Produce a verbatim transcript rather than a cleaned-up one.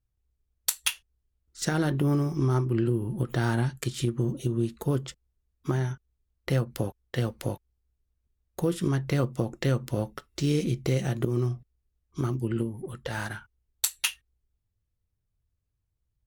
Cal adunu ma bulu otara kicibo i wi koc ma te opok te opok. Koc ma te opok te opok tye i te adunu ma bulu otara.